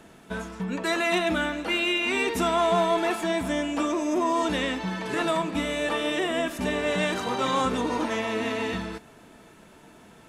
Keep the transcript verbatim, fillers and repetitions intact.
دل من بی تو مثل زندونه، دلم گرفته خدا دونه.